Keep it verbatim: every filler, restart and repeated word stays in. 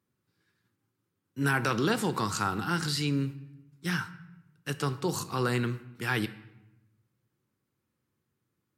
naar dat level kan gaan. Aangezien, ja, het dan toch alleen een... Ja, je